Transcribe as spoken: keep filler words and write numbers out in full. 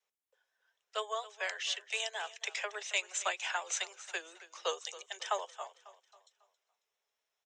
The welfare should be enough to cover things like housing, food, clothing, and telephone.